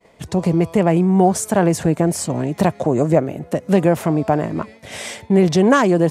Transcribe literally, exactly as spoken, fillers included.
che metteva in mostra le sue canzoni, tra cui ovviamente The Girl from Ipanema. Nel gennaio del